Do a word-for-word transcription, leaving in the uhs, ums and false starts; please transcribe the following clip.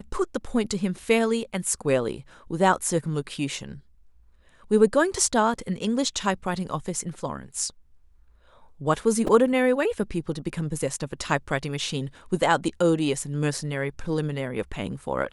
I put the point to him fairly and squarely, without circumlocution. We were going to start an English typewriting office in Florence. What was the ordinary way for people to become possessed of a typewriting machine without the odious and mercenary preliminary of paying for it?